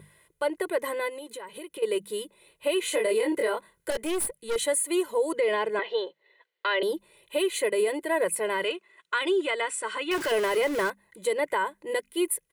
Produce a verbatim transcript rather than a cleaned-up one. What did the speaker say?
पंतप्रधानांनी जाहीर केले की हे षडयंत्र कधीच यशस्वी होऊ देणार नाही आणि हे षडयंत्र रचणारे आणि याला सहाय्य करणाऱ्यांना जनता नक्कीच